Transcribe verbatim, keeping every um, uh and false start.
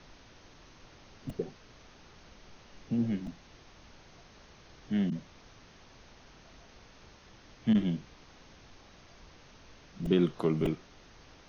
ठीक है। हुँ, हुँ। हुँ। हुँ, हुँ। बिल्कुल, बिल